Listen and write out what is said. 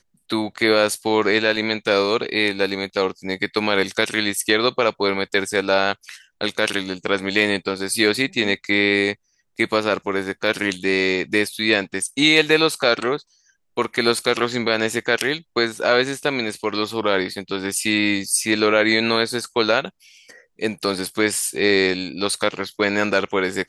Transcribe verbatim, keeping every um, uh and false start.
Tú que vas por el alimentador, el alimentador tiene que tomar el carril izquierdo para poder meterse a la, al carril del Transmilenio. Entonces, sí o sí, tiene que, que pasar por ese carril de, de estudiantes. Y el de los carros, porque los carros invaden ese carril, pues a veces también es por los horarios. Entonces, si, si el horario no es escolar, entonces pues eh, los carros pueden andar por ese